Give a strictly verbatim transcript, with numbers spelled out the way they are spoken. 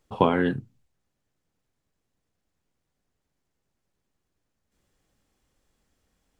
华人。